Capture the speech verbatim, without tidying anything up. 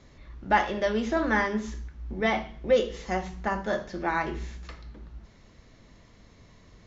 but in the recent months rates have started to rise